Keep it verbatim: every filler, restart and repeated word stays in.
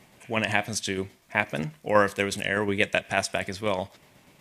when it happens to happen, or if there was an error, we get that passed back as well.